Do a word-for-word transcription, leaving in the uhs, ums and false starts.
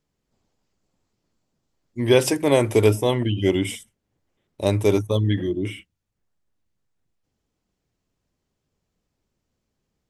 Gerçekten enteresan bir görüş. Enteresan bir görüş.